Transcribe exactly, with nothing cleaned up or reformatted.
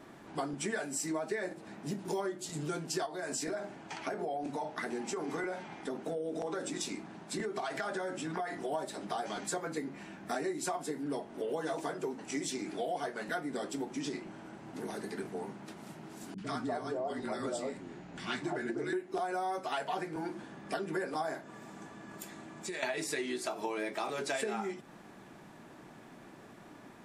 民主人士或者係熱愛言論自由嘅人士咧，喺旺角行人專用區咧，就個個都係主持。只要大家走去轉咪，我係陳大文，身份證係一二三四五六，我有份做主持，我係民間電台節目主持，我拉得幾多波咯？單嘢可以貴嘅嗰時，排都未嚟到你拉啦，大把聽眾等住俾人拉啊！即係喺四月十號你搞到劑啦。